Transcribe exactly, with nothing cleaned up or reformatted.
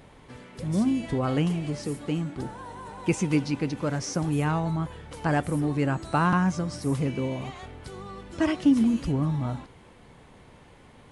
muito além do seu tempo, que se dedica de coração e alma para promover a paz ao seu redor. Para quem muito ama,